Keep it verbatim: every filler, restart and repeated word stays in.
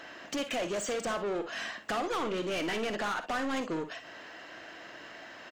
တစ်ခတ်ရစဲကြဖို့ခေါင်းဆောင်တွေနဲ့နိုင်ငံတကာအတိုင်းဝိုင်းကို